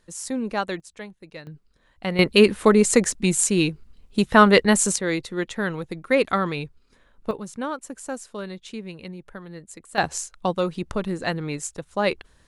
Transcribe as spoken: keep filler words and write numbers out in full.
soon gathered strength again, and in eight forty-six B C he found it necessary to return with a great army, but was not successful in achieving any permanent success, although he put his enemies to flight.